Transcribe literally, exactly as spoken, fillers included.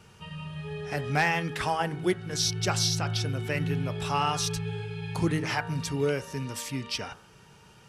Had mankind witnessed just such an event in the past, could it happen to Earth in the future?